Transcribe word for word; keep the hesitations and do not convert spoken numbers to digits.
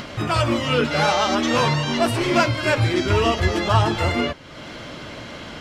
Tanultátok, a szívemre védül a bulvátok.